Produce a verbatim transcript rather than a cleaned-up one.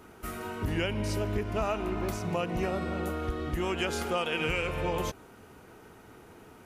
Piensa que tal vez mañana yo ya estaré lejos.